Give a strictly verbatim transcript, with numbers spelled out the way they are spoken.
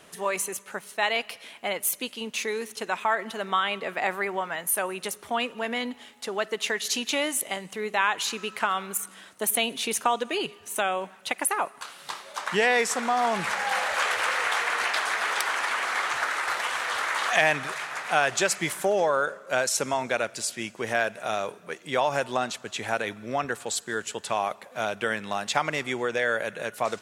voice is prophetic, and it's speaking truth to the heart and to the mind of every woman. So we just point women to what the church teaches, and through that, she becomes the saint she's called to be. So check us out. Yay, Simone. And uh, just before uh, Simone got up to speak, we had, uh, you all had lunch, but you had a wonderful spiritual talk uh, during lunch. How many of you were there at, at Father